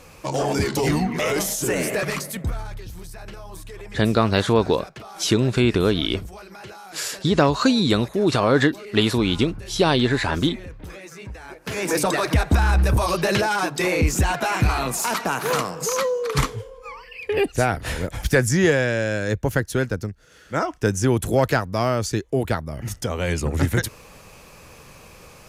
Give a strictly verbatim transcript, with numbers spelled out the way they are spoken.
臣刚才说过，情非得已。一道黑影呼啸而至，李素一惊，下意识闪避。T'as dit, euh, elle est pas factuelle ta tune. Non? T'as dit aux trois quarts d'heure, c'est au quart d'heure. T'as raison, j'ai fait